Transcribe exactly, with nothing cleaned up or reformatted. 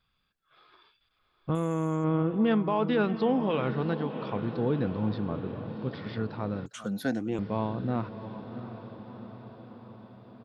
嗯，面包店综合来说，那就考虑多一点东西嘛，对吧？不只是它的纯粹的面包，那